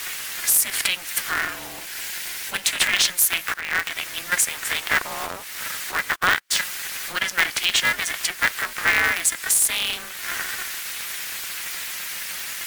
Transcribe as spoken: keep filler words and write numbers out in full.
sifting through when two traditions say prayer, do they mean the same thing at all or not? What is meditation? Is it different from prayer? Is it the same?